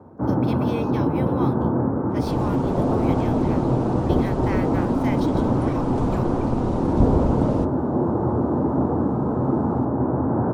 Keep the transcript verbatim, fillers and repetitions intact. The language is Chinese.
可偏偏要冤枉你。他希望你能够原谅他，并和戴安娜再次成为好朋友。